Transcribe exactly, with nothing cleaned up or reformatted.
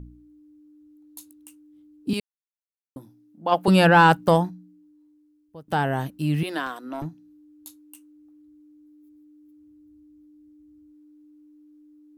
Iri gbakwunyere atọ pụtara iri na anọ.